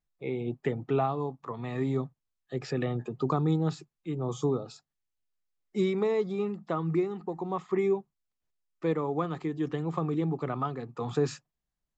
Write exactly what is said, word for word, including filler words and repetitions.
eh, templado, promedio, excelente. Tú caminas y no sudas. Y Medellín también un poco más frío, pero bueno, aquí yo tengo familia en Bucaramanga, entonces